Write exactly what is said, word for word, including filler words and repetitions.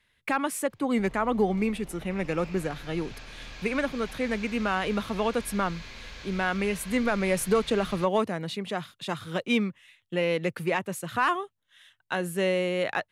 כמה סקטורים וכמה גורמים שצריכים לגלות בזה אחריות. ואם אנחנו נתחיל, נגיד, עם, ה, עם החברות עצמם, עם המייסדים והמייסדות של החברות, האנשים שאח, שאחראים לקביעת השכר, אז